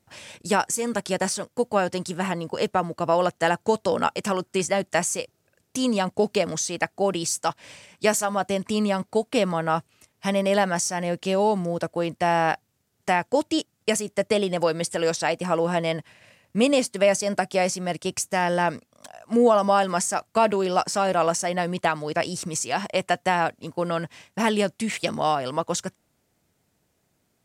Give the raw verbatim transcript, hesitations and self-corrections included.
Ja sen takia tässä on koko ajan jotenkin vähän niin kuin epämukava olla täällä kotona, että haluttiin näyttää se Tinjan kokemus siitä kodista. Ja samaten Tinjan kokemana hänen elämässään ei oikein ole muuta kuin tämä, tämä koti ja sitten telinevoimistelu, jossa äiti haluaa hänen menestyvä. Ja sen takia esimerkiksi täällä muualla maailmassa kaduilla, sairaalassa ei näy mitään muita ihmisiä. Että tämä niin kuin on vähän liian tyhjä maailma, koska